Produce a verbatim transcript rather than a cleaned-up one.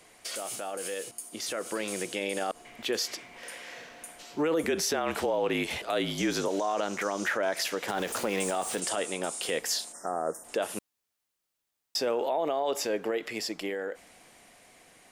stuff out of it. You start bringing the gain up. Just really good sound quality. I use it a lot on drum tracks for kind of cleaning up and tightening up kicks. Uh, definitely. So all in all, it's a great piece of gear.